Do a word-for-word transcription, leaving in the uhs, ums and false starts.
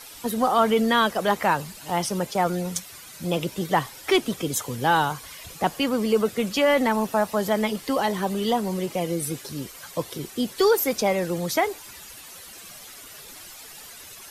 Semua orang dengar kat belakang. Rasa macam negatif lah ketika di sekolah. Tapi bila bekerja, nama Farah Fauzana itu alhamdulillah memberikan rezeki. Okey, itu secara rumusan.